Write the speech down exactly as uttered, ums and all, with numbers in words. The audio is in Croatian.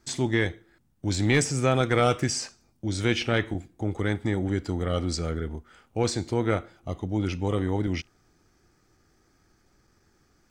usluge uz mjesec dana gratis, uz već najkonkurentnije uvjete u gradu Zagrebu. Osim toga, ako budeš boravio ovdje u